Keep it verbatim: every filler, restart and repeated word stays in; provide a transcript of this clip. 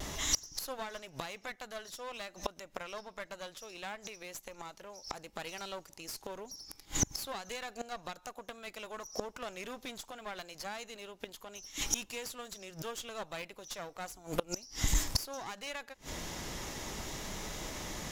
So వాళ్ళని భయపెట్టదలుచో లేకపోతే ప్రలోభ పెట్టదలుచో ఇలాంటివి వేస్తే మాత్రం అది పరిగణలోకి తీసుకోరు. సో అదే రకంగా భర్త కుటుంబీకులు కూడా కోర్టులో నిరూపించుకొని వాళ్ళ నిజాయితీ నిరూపించుకొని ఈ కేసులోంచి నిర్దోషులుగా బయటకు వచ్చే అవకాశం ఉంటుంది. సో అదే రకంగా